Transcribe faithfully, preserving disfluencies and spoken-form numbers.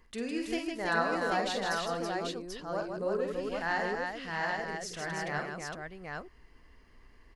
Do you think now that I shall tell you what motive he had had in starting out?